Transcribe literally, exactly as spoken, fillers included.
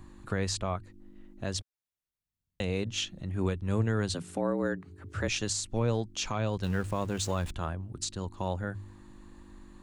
Greystock, as age, and who had known her as a forward, capricious, spoiled child in her father's lifetime, would still call her.